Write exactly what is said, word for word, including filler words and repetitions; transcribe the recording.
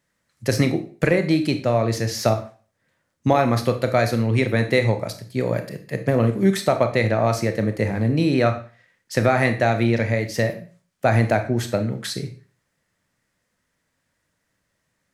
Tässä niin kuin predigitaalisessa maailmassa totta kai se on ollut hirveän tehokasta, että joo, että, että, että meillä on niin kuin yksi tapa tehdä asiat ja me tehdään ne niin ja se vähentää virheitä, se vähentää kustannuksia.